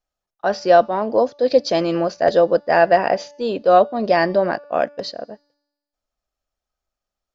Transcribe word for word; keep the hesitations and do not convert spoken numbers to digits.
آسیابان گفت تو که چنین مستجابالدعوه هستی دعا کن گندمت آرد بشود.